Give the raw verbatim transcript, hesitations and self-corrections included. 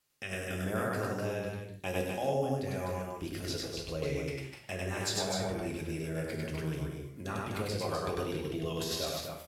and America led, and it all went down because of the plague. And that's why I believe in the American dream, not because of our ability to blow stuff